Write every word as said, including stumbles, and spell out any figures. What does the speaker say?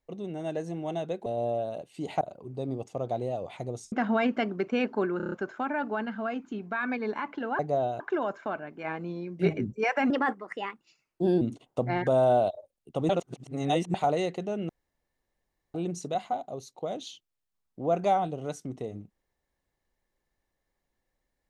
برضه إن أنا لازم وأنا باكل آآ في حاجة قدّامي باتفرّج عليها أو حاجة بس أنت هوايتك بتاكل وتتفرّج، وأنا هوايتي باعمل الأكل حاجة وآكل وأتفرّج، يعني إمم. بزيادة إني باطبخ يعني. إمم. طب آآ طب عليّا كده إن أتعلّم سباحة أو squash وأرجع للرسم تاني.